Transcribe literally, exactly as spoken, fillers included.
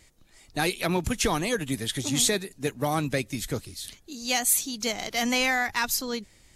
Now, I'm going to put you on air to do this because mm-hmm. you said that Ron baked these cookies. Yes, he did. And they are absolutely